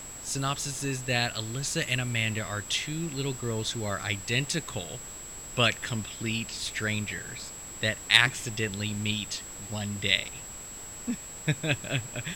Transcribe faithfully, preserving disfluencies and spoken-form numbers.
Synopsis is that Alyssa and Amanda are two little girls who are identical but complete strangers that accidentally meet one day.